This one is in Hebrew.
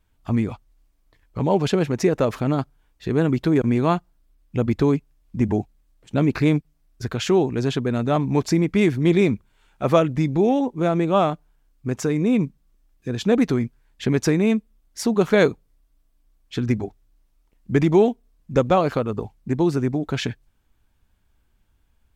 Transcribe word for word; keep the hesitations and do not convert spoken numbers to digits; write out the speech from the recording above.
אמירה. והמאור בשמש מציע את ההבחנה שבין הביטוי אמירה לביטוי דיבור. בשני מקרים זה קשור לזה שבן אדם מוציא מפיו מילים, אבל דיבור ואמירה מציינים, אלה שני ביטויים, שמציינים סוג אחר של דיבור. בדיבור, דבר אחד לדור. דיבור זה דיבור קשה.